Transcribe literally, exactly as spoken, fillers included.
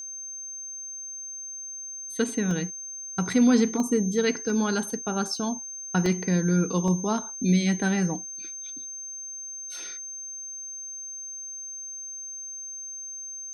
Ça, c'est vrai. Après, moi, j'ai pensé directement à la séparation avec euh, le au revoir, mais tu as raison.